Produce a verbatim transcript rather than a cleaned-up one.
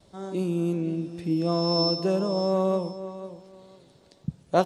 این پیاده را